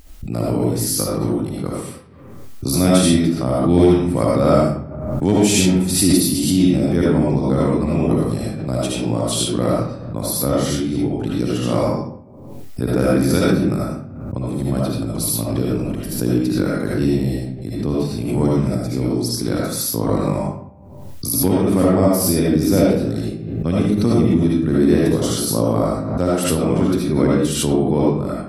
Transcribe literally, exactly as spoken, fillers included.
одного из сотрудников. Значит, огонь, вода, в общем, все стихии на первом благородном уровне, начал младший брат, но старший его придержал. Это обязательно? Он внимательно посмотрел на представителя Академии, и тот невольно отвел взгляд в сторону. Сбор информации обязательный, но никто не будет проверять ваши слова, так что можете говорить что угодно.